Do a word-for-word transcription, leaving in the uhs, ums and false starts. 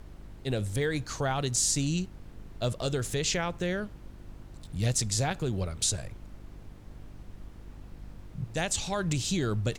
in a very crowded sea of other fish out there? Yeah, that's exactly what I'm saying. That's hard to hear, but